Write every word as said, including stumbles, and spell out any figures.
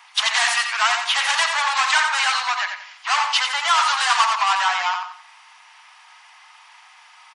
Kedersiz bir hayat kefene konulacak ve yazılacak. Ya kefeni hazırlayamadım hala ya.